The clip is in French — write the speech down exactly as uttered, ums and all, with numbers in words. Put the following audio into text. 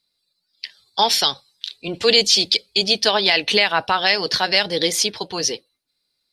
Enfin, une politique éditoriale claire apparaît au travers des récits proposés.